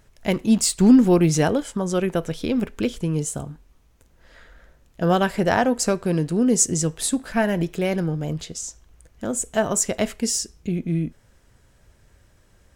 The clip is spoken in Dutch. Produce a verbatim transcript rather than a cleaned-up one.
En iets doen voor jezelf, maar zorg dat dat geen verplichting is dan. En wat je daar ook zou kunnen doen, is, is op zoek gaan naar die kleine momentjes. Als, als je even je, je